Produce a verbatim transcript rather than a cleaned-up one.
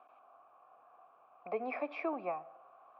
да не хочу я